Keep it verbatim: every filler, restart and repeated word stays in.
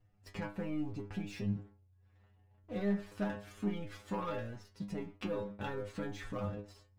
caffeine depletion. Air fat-free fryers to take guilt out of French fries.